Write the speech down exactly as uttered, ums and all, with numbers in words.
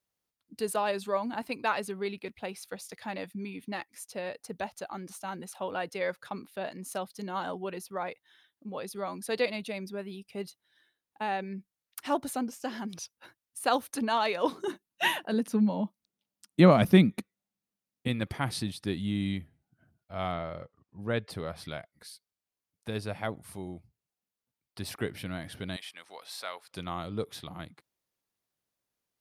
desires wrong. I think that is a really good place for us to kind of move next to to better understand this whole idea of comfort and self-denial, what is right and what is wrong. So I don't know, James, whether you could um, help us understand self-denial a little more. Yeah, well, I think in the passage that you uh, read to us, Lex, there's a helpful description or explanation of what self-denial looks like.